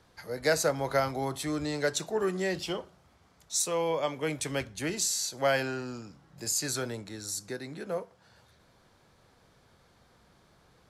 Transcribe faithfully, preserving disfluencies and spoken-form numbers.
Wegasa mokango tuninga chikuru nyecho. So I'm going to make juice while the seasoning is getting, you know,